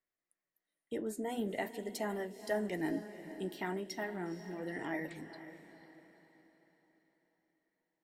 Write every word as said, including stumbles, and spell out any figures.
It was named after the town of Dungannon in County Tyrone, Northern Ireland.